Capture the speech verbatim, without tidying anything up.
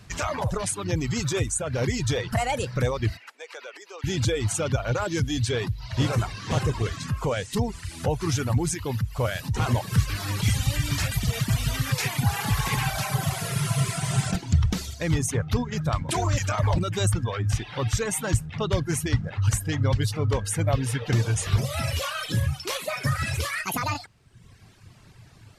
Tamo proslavljeni V J, sada R J. Prevedi. Prevodi. Nekada video D J, sada radio D J. Ivana Pateković, koja je tu, okružena muzikom koja je tamo. Emisija tu i tamo. Tu i tamo. Na dvesta dvojici. Od šesnaest pa dok ne stigne. A stigne obično do sedamnaest trideset.